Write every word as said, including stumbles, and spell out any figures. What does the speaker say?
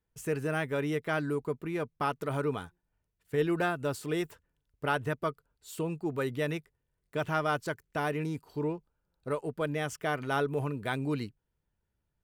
सिर्जना गरिएका लोकप्रिय पात्रहरूमा फेलुडा द स्लेथ, प्राध्यापक सोङ्कू वैज्ञानिक, कथावाचक तारिणी खुरो र उपन्यासकार लालमोहन गाङ्गुली।